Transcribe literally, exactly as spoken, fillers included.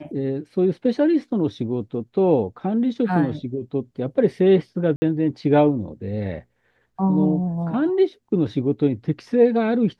えーそういうスペシャリストの仕事と管理職のはい。仕事ってやっぱり性質が全然違うので、あそのあ、管理職の仕事に適性がある人